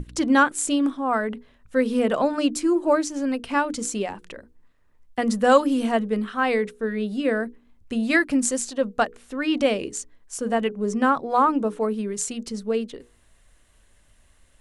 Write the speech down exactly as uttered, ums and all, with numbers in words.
did not seem hard, for he had only two horses and a cow to see after. And though he had been hired for a year, the year consisted of but three days, so that it was not long before he received his wages.